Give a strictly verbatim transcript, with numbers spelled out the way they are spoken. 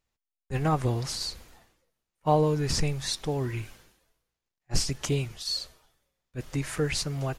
The novels follow the same story as the games, but differ somewhat